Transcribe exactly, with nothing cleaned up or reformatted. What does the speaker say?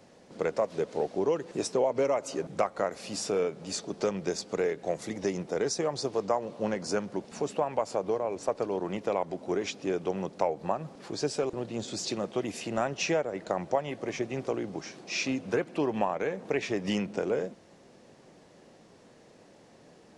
pretat de procurori este o aberație. Dacă ar fi să discutăm despre conflict de interese, eu am să vă dau un exemplu. Fostul ambasador al Statelor Unite la București, domnul Taubman, fusese unul din susținătorii financiari ai campaniei președintelui Bush. Și, drept urmare, președintele